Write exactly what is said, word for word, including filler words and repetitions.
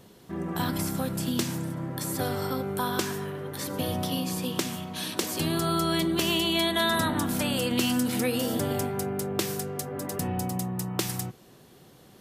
August fourteenth, a Soho bar, a speakeasy. It's you and me and I'm feeling free.